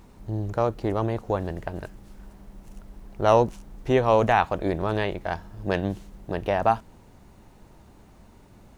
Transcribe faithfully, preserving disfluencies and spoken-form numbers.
อืมก็คิดว่าไม่ควรเหมือนกันนะแล้วพี่เขาด่าคนอื่นว่าไงอีกอะเหมือนเหมือนแกปะ